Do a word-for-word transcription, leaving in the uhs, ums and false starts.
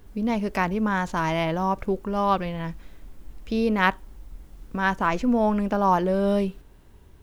วินัยคือการที่มาสายหลายรอบทุกรอบเลยนะพี่นัดมาสายชั่วโมงนึงตลอดเลย